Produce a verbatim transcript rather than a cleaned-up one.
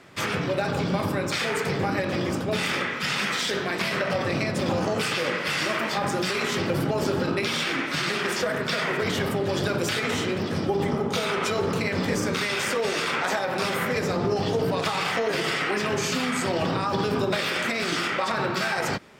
Well, I keep my friends close, keep my enemies closer. Shake my hand up on the hands of the holster. Run from observation, the flaws of the nation. Make this track in preparation for much devastation. What people call a joke can't piss a man's soul. I have no fears, I walk over hot cold. With no shoes on, I live the life of Cain. Behind the mask,